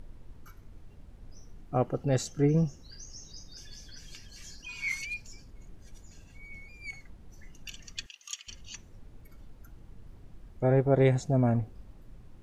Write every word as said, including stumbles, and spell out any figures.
Apat na spring. Pare-parehas naman.